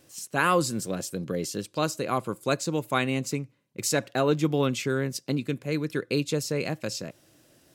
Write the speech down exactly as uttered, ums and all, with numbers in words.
It's thousands less than braces. Plus, they offer flexible financing, accept eligible insurance, and you can pay with your H S A F S A.